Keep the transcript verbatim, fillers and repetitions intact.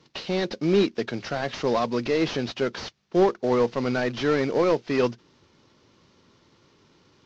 can't meet the contractual obligations to export oil from a Nigerian oil field